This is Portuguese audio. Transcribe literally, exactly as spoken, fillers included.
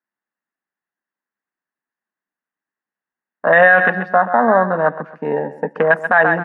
É o que a gente estava falando, né? Porque você quer sair